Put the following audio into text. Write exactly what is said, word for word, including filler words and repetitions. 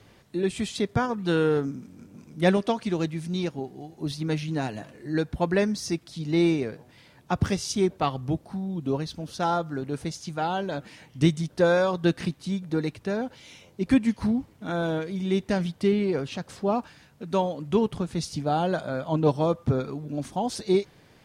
Le juge Shepard, euh, il y a longtemps qu'il aurait dû venir aux, aux Imaginales. Le problème, c'est qu'il est apprécié par beaucoup de responsables de festivals, d'éditeurs, de critiques, de lecteurs, et que du coup, euh, il est invité chaque fois dans d'autres festivals euh, en Europe euh, ou en France, et